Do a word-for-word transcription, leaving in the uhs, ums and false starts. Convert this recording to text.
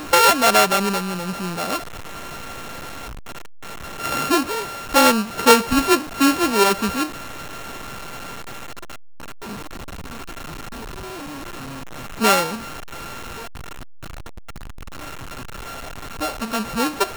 빨간 나라에 많이 먹는 음식인가요? 저는 거의 비습, 비습이에요, 비습? 네. 어, 약간